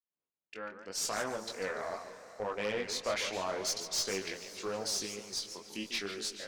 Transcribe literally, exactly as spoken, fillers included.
During the silent era, Ornate specialized in staging thrill scenes for features